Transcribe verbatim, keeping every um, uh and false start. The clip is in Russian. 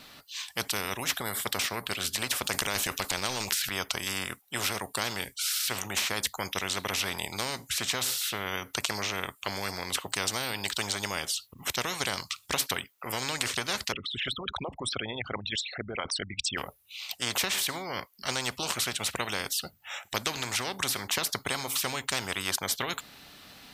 Это ручками в фотошопе разделить фотографию по каналам цвета и, и уже руками совмещать контуры изображений. Но сейчас э, таким уже, по-моему, насколько я знаю, никто не занимается. Второй вариант простой. Во многих редакторах существует кнопка устранения хроматических аберраций объектива. И чаще всего она неплохо с этим справляется. Подобным же образом часто прямо в самой камере есть настройка,